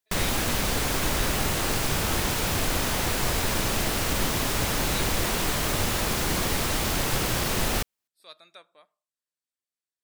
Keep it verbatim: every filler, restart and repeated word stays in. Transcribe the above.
so అతను తప్ప